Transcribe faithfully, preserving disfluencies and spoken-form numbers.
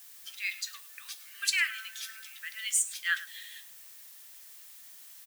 티를 처음으로 호재알리는 기획을 마련했습니다.